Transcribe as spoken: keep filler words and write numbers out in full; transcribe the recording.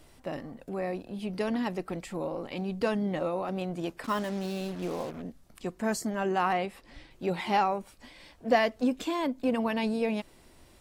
where you don't have the control and you don't know, I mean, the economy, your your personal life, your health, that you can't, you know, when I hear